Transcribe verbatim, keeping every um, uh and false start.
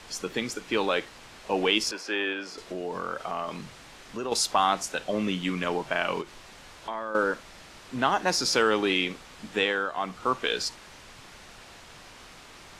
It's the things that feel like oases or um, little spots that only you know about are not necessarily there on purpose.